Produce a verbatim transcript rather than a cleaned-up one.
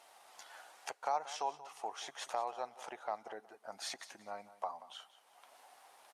The car sold for six thousand three hundred sixty-nine pounds.